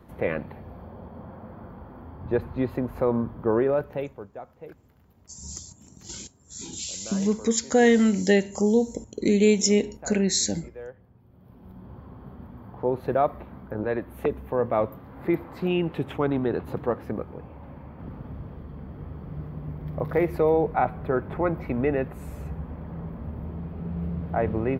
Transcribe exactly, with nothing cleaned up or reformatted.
stand. Just using some Gorilla Tape or duct tape. Выпускаем D-клуб Леди Крыса. Close it up and let it sit for about fifteen to twenty minutes approximately. Okay, so after twenty minutes, I believe